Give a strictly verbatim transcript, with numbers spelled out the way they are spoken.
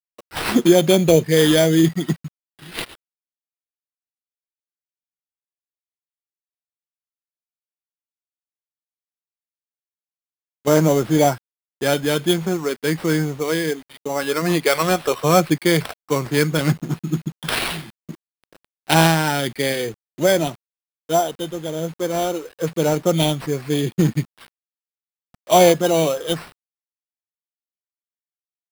Ya te antojé, ya vi. Bueno, pues mira, ya, ya tienes el pretexto, dices, oye, el compañero mexicano me antojó, así que consiéntame. Ah, ok. Bueno, ya te tocará esperar, esperar con ansias, sí. Oye, pero es,